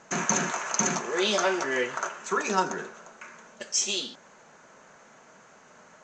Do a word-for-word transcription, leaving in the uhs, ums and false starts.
Three hundred. Three hundred. A T.